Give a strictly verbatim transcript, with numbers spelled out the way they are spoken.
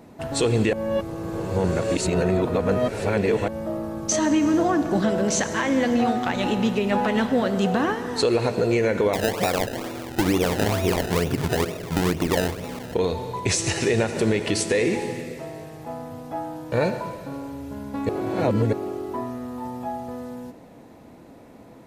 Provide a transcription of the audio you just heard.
So hindi ako napisingan ng laban. Fani o sabi mo noon kung hanggang saan lang yung kayang ibigay ng panahon, di ba? So lahat ng ginagawa ko para ibilang ko, lahat ng hintay, binibigay. Oh, is that enough to make you stay? Huh? Ah,